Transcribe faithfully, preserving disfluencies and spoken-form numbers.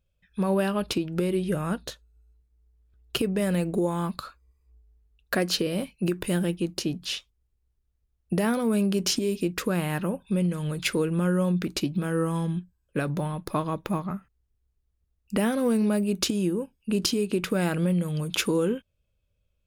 ma weko tic bedo yot ki bene gwok ka ce gipeke ki tic. Dano weng gitye ki twero me nongo cul marom pi tic marom labongo apokapoka. Dano weng ma gitiyo gitye ki twero me nongo cul